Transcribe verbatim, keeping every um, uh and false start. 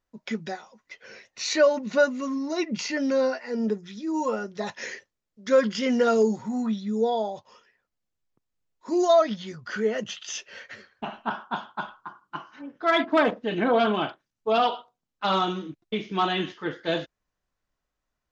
about. So for the listener and the viewer that doesn't know who you are, who are you, Chris? Great question. Who am I? Well, um, my name's Chris Des.